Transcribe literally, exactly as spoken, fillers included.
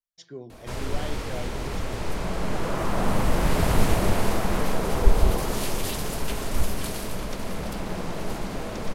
school anyway.